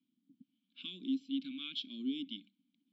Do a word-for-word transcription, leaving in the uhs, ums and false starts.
How is it much already?